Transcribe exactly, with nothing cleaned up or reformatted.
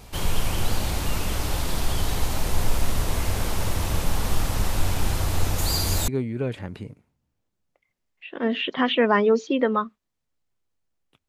一个娱乐产品。是，是它是玩游戏的吗？